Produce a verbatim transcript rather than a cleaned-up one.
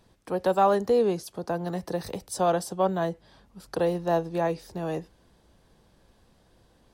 Dywedodd Alun Davies bod angen edrych eto ar y safonau wrth greu ddeddf iaith newydd.